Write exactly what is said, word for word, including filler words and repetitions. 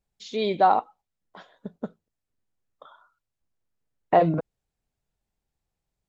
uscita. È